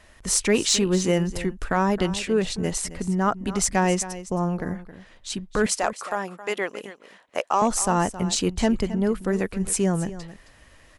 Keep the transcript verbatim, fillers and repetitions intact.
The strait she was in through pride and shrewishness could not be disguised longer. She burst out crying bitterly. They all saw it, and she attempted no further concealment.